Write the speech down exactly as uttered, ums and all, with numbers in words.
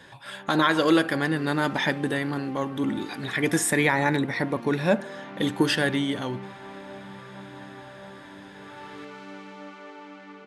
انا عايز اقول لك كمان ان انا بحب دايما برضو ال- من الحاجات السريعه يعني اللي بحب اكلها الكشري او